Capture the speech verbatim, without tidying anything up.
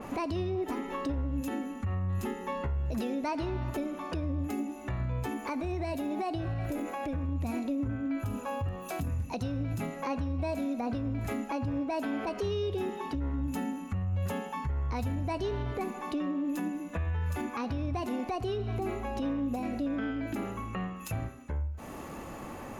Ba-do-ba-do, do-ba-do-do-do, a-boo-ba-do-ba-do-boo-ba-do, a-do, a-do-ba-do-ba-do, a-do-ba-do-ba-do-do-do, a-do-ba-do-ba-do, a-do-ba-do-ba-do-ba-do-ba-do.